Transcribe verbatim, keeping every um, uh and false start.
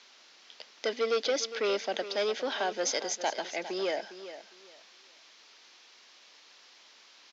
The villagers pray for the plentiful harvest at the start of every year.